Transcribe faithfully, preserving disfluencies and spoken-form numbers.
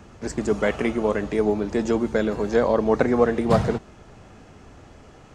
इसकी जो बैटरी की वारंटी है वो मिलती है जो भी पहले हो जाए। और मोटर की वारंटी की बात करें